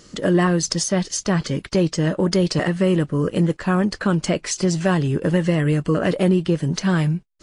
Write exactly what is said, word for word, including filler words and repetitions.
allows to set static data or data available in the current context as value of a variable at any given time.